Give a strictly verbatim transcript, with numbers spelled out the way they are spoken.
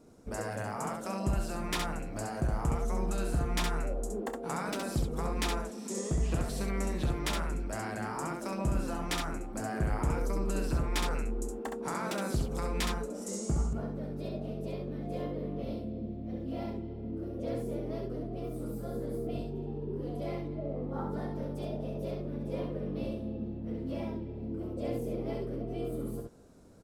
Бәрі ақылы заман, бәрі ақылды заман. Адасып қалма, жақсы мен жаман. Бәрі ақылы заман, бәрі ақылды заман. Адасып қалма. Күндер сені күтпей, сусыз үзбей. Күндер уақыт өтер кетер мүлде білмей. Білген күндер сені күтпей, сусыз